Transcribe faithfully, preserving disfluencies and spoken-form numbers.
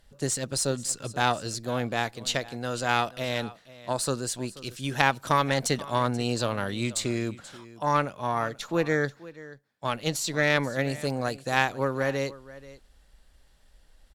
this episode's about is going back and checking those out. And also this week, if you have commented on these on our YouTube, on our Twitter, on Instagram, or anything like that, or Reddit,